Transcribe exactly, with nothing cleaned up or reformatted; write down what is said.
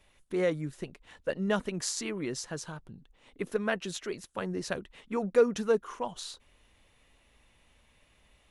Fear you think that nothing serious has happened. If the magistrates find this out, you'll go to the cross."